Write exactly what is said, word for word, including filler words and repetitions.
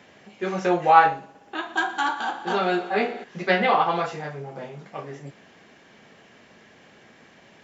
you must have one. It's not even, I mean, depending on how much you have in your bank, obviously.